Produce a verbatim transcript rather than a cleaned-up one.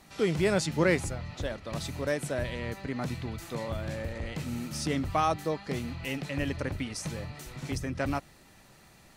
In piena sicurezza. Certo, la sicurezza è prima di tutto, eh, sia in paddock e, in, e, e nelle tre piste, pista internazionale.